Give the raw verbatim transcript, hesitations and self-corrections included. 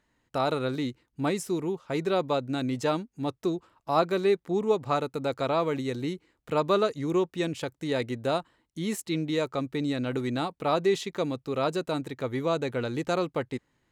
ತಾರರಲ್ಲಿ ಮೈಸೂರು ಹೈದರಾಬಾದ್ನ ನಿಜಾಂ ಮತ್ತು ಆಗಲೇ ಪೂರ್ವ ಭಾರತದ ಕರಾವಳಿಯಲ್ಲಿ ಪ್ರಬಲ ಯುರೋಪಿಯನ್ ಶಕ್ತಿಯಾಗಿದ್ದ ಈಸ್ಟ್ ಇಂಡಿಯಾ ಕಂಪನಿಯ ನಡುವಿನ ಪ್ರಾದೇಶಿಕ ಮತ್ತು ರಾಜತಾಂತ್ರಿಕ ವಿವಾದಗಳಲ್ಲಿ ತರಲ್ಪಟ್ಟಿತ್ತು.